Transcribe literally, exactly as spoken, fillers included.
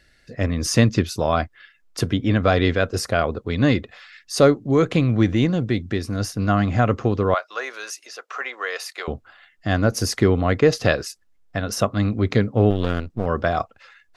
and incentives lie to be innovative at the scale that we need. So working within a big business and knowing how to pull the right levers is a pretty rare skill. And that's a skill my guest has. And it's something we can all learn more about.